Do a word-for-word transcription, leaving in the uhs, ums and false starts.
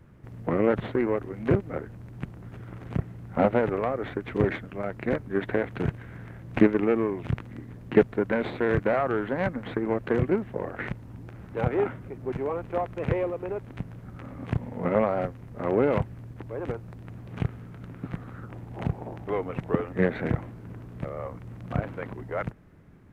Well, let's see what we can do about it. I've had a lot of situations like that, and just have to give it a little, get the necessary doubters in and see what they'll do for us. Now, here's, would you want to talk to Hale a minute? Uh, well, I, I will. Wait a minute. Hello, Mister President. Yes, Hale. Uh, I think we got